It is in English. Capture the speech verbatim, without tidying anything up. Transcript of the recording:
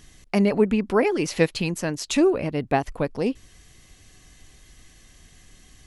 And it would be Braley's fifteen cents too, added Beth quickly.